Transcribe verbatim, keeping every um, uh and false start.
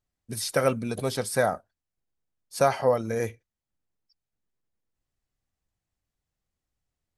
بتشتغل بال اتناشر ساعة، صح ولا ايه؟